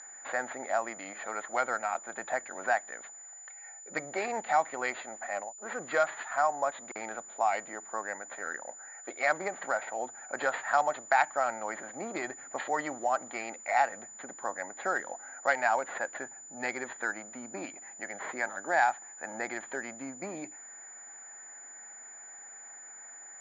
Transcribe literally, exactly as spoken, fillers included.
sensing L E D showed us whether or not the detector was active. The gain calculation panel, this adjusts how much gain is applied to your program material. The ambient threshold adjusts how much background noise is needed before you want gain added to the program material. Right now it's set to negative thirty D B. You can see on our graph that negative thirty D B